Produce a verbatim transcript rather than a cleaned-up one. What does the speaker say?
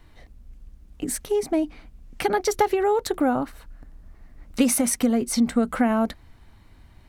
"Excuse me, can I just have your autograph?" This escalates into a crowd.